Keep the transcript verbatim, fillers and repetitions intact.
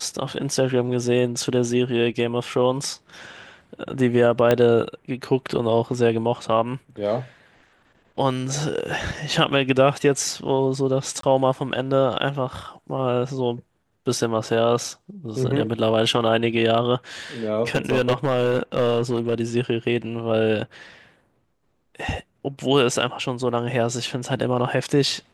Post auf Instagram gesehen zu der Serie Game of Thrones, äh, die wir ja beide geguckt und auch sehr gemocht haben. Ja. Und äh, ich habe mir gedacht, jetzt, wo so das Trauma vom Ende einfach mal so ein bisschen was her ist, das sind ja Mhm. mittlerweile schon einige Jahre, Ja, könnten wir Tatsache. nochmal äh, so über die Serie reden, weil, obwohl es einfach schon so lange her ist, ich finde es halt immer noch heftig,